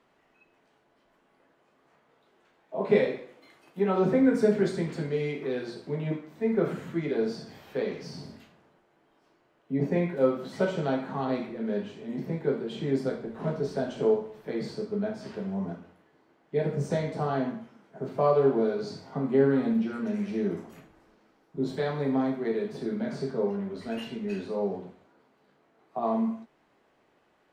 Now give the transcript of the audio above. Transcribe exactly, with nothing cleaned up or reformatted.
Okay, you know, the thing that's interesting to me is when you think of Frida's face, you think of such an iconic image, and you think of that she is like the quintessential face of the Mexican woman. Yet at the same time, her father was Hungarian-German Jew, whose family migrated to Mexico when he was nineteen years old. Um,